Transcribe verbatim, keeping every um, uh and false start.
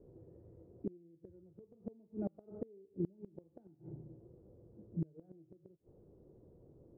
Eh, pero nosotros somos una parte muy importante, ¿verdad? Nosotros